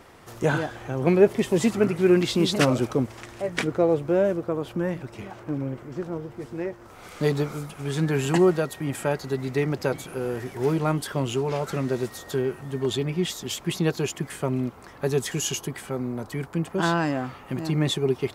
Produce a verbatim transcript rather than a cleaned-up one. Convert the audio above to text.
Ja, ja. ja, we gaan maar even voor zitten, want ik wil er niet zien staan. Zo, kom. Heb ik alles bij? Heb ik alles mee? Oké. Okay. Ja. We zitten nog even neer. Nee, de, we zijn er zo dat we in feite dat idee met dat uh, hooiland gaan zo laten, omdat het te dubbelzinnig is. Dus ik wist niet dat er een stuk van, dat het grootste stuk van Natuurpunt was. Ah, ja. En met die ja. mensen wil ik echt